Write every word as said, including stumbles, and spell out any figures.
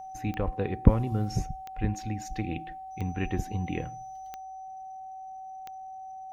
seat of the eponymous princely state in British India.